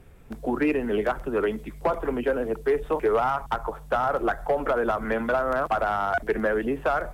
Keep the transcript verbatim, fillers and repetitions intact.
incurrir en el gasto de veinticuatro millones de pesos que va a costar la compra de la membrana para impermeabilizar